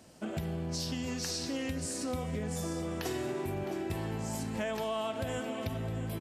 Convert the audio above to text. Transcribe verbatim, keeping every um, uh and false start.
진실 속에서 세월은